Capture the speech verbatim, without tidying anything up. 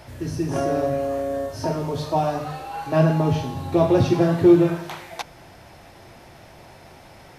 This is uh, Sen Almost Fire, Man in Motion. God bless you, Vancouver.